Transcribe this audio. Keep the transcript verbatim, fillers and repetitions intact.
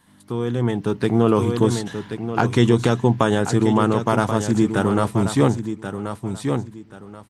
Todo elemento tecnológico es aquello que acompaña al ser humano para facilitar una función.